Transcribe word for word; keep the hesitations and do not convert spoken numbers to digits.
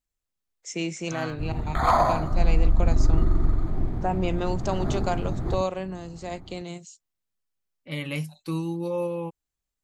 Sí, sí, la, la, el protagonista de La Ley del Corazón. También me gusta mucho Carlos Torres, no sé si sabes quién es. Él estuvo.